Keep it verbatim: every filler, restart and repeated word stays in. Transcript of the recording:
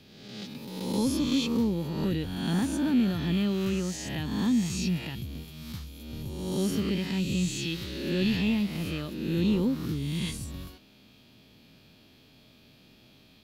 細く掘るアスバメの羽を応用したファンが進化。高速で回転し、より速い風をより多く生み出す。